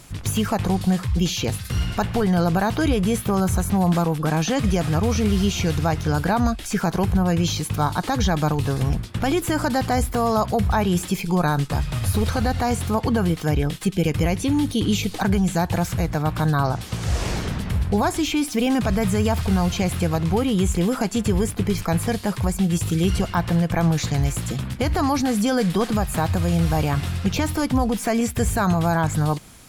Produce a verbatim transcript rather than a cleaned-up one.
психотропных веществ. Подпольная лаборатория действовала с основом баров в гараже, где обнаружили еще два килограмма психотропного вещества, а также оборудование. Полиция ходатайствовала об аресте фигуранта. Суд ходатайство удовлетворил. Теперь оперативники ищут организаторов этого канала. У вас еще есть время подать заявку на участие в отборе, если вы хотите выступить в концертах к восьмидесятилетию атомной промышленности. Это можно сделать до двадцатого января. Участвовать могут солисты самого разного